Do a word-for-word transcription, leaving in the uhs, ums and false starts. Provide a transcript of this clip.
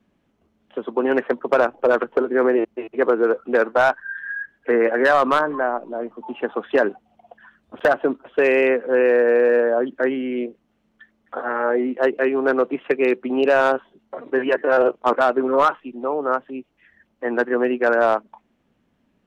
se suponía un ejemplo para, para el resto de Latinoamérica, pero de, de verdad eh, agrava más la, la injusticia social. O sea, se, se, eh, hay, hay, hay, hay, hay una noticia que Piñera debía hablar de un oasis, ¿no? Un oasis en Latinoamérica